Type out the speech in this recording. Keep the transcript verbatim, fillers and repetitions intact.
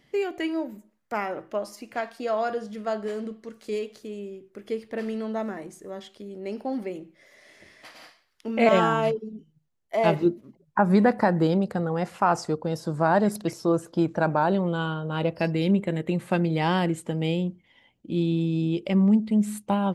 E eu tenho, pá, posso ficar aqui horas divagando por que que, por que que para mim não dá mais. Eu acho que nem convém. É, Mas, a, é, vi- a vida acadêmica não é fácil. Eu conheço várias pessoas que trabalham na, na área acadêmica, né? Tenho familiares também, e é muito instável.